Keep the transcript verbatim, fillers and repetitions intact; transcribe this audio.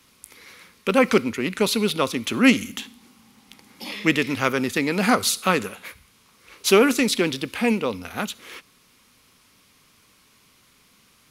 But I couldn't read because there was nothing to read. We didn't have anything in the house either. So everything's going to depend on that.